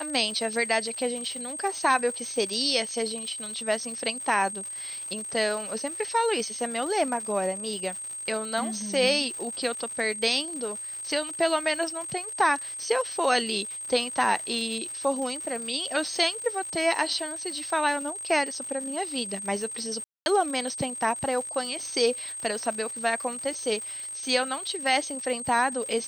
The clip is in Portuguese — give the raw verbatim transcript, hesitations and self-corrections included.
Exatamente. A verdade é que a gente nunca sabe o que seria se a gente não tivesse enfrentado. Então, eu sempre falo isso, esse é meu lema agora, amiga. Eu não Uhum. sei o que eu tô perdendo se eu pelo menos não tentar. Se eu for ali tentar e for ruim pra mim, eu sempre vou ter a chance de falar, eu não quero isso pra minha vida, mas eu preciso pelo menos tentar pra eu conhecer, pra eu saber o que vai acontecer. Se eu não tivesse enfrentado esse